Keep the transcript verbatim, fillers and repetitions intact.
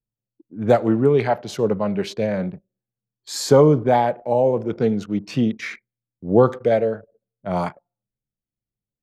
that we really have to sort of understand so that all of the things we teach work better, uh,